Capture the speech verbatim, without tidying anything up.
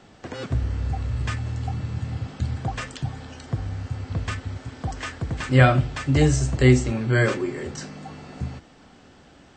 Yeah, this is tasting very weird.